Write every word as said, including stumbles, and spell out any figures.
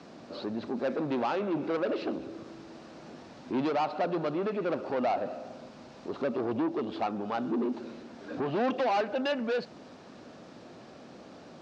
जिसको कहते हैं डिवाइन इंटरवेंशन। ये जो रास्ता जो मदीने की तरफ खोला है उसका तो हुजूर को तो सानगुमान भी नहीं था। हुजूर तो अल्टरनेट बेस